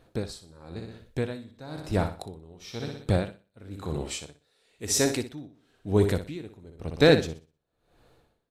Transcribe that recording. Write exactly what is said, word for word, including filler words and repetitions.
personale per aiutarti a conoscere, per riconoscere. E se anche tu vuoi capire come proteggere